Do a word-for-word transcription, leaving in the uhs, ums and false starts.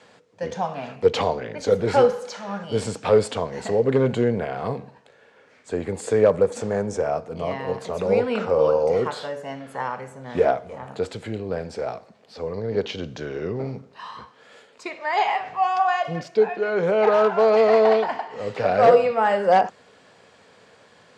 The tonging. The tonging. This so is this post-tonging. Is, this is post-tonging. So what we're going to do now, so you can see I've left some ends out. They're yeah, not, it's not really all curled. Important to have those ends out, isn't it? Yeah, yeah, just a few little ends out. So what I'm going to get you to do... Tip my head forward. Tip your head over. Okay. Roll your eyes up.